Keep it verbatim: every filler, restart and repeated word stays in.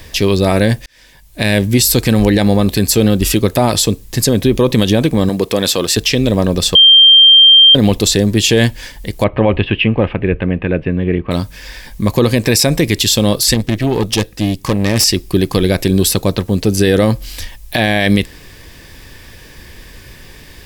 ci usare. Eh, visto che non vogliamo manutenzione o difficoltà, sono tendenzialmente tutti i prodotti immaginate come un bottone solo, si accendono e vanno da solo. È molto semplice e quattro volte su cinque la fa direttamente l'azienda agricola. Ma quello che è interessante è che ci sono sempre più oggetti connessi, quelli collegati all'industria quattro punto zero. Eh,